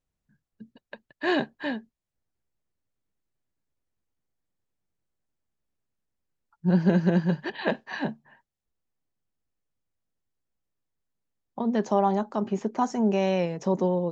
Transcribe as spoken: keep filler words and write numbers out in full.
어, 근데 저랑 약간 비슷하신 게, 저도